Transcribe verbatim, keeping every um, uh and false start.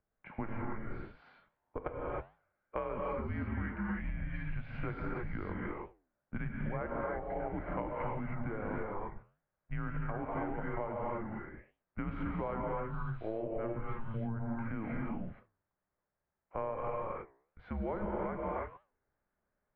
Twins. Uh, we agreed just a second ago that a black ball would come tumbling down near an Alabama highway. No survivors, all members of Warren killed. Uh, so why not?